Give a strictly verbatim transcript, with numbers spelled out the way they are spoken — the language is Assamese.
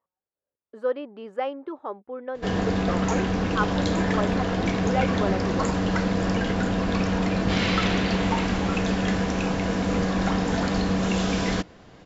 যদি ডিজাইনটো সম্পূৰ্ণ নিখুঁত নহয় আপুনি পইচাটো ঘূৰাই দিব লাগিব